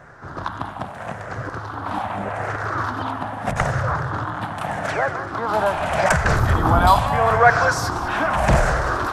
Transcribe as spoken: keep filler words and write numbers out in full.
Let's give it a shot. Anyone else feeling reckless?